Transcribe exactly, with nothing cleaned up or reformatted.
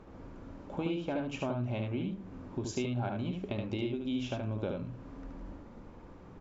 Kwek Hian Chuan Henry, Hussein Haniff and Devagi Shanmugam.